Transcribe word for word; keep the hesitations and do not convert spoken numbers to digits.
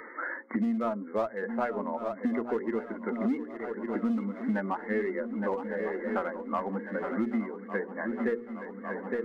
ジミー・バーンズは、えー、最後の曲を披露するときに自分の娘マヘリアと、えー、さらに孫娘のルビーをして、